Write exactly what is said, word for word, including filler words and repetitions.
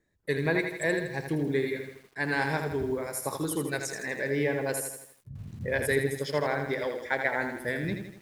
الملك قال هاتوه ليا، انا هاخده هستخلصه لنفسي، انا هيبقى ليا انا بس، يبقى زي مستشار عندي او حاجه عندي، فاهمني؟